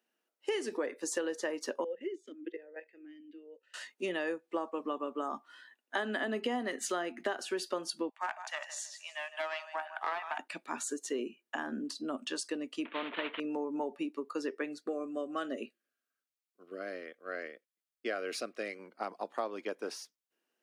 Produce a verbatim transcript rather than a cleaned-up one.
here's a great facilitator, or here's somebody I recommend, or, you know, blah, blah, blah, blah, blah. And and again, it's like, that's responsible practice, you know, knowing when I'm at capacity and not just going to keep on taking more and more people because it brings more and more money. Right, right. Yeah, there's something, um, I'll probably get this